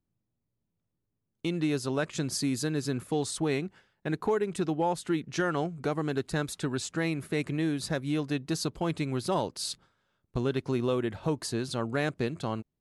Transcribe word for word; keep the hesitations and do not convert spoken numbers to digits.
India's election season is in full swing, and according to the Wall Street Journal, government attempts to restrain fake news have yielded disappointing results. Politically loaded hoaxes are rampant on